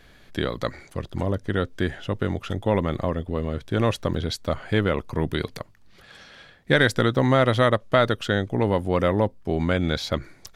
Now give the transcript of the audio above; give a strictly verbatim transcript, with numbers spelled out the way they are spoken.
Fortum allekirjoitti sopimuksen kolmen aurinkovoimayhtiön ostamisesta Hevel Groupilta. Järjestelyt on määrä saada päätökseen kuluvan vuoden loppuun mennessä.